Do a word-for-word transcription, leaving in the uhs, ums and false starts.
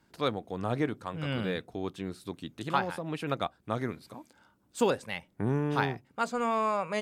例えばこう投げる感覚でコーチングするときって、うん、平本さんも一緒になんか投げるんですか？はいはい、そうですね、はい、まあ、その